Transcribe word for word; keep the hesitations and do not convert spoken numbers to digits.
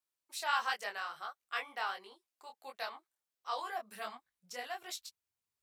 अंशाः जनाः अंडानि कुक्कुटम् औरभ्रं जलवृष्टि